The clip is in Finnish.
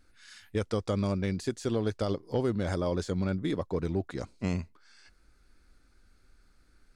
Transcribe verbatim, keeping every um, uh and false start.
Ja tota no, niin sitten sillä oli täällä ovimiehellä oli semmoinen viivakoodilukija. Mm.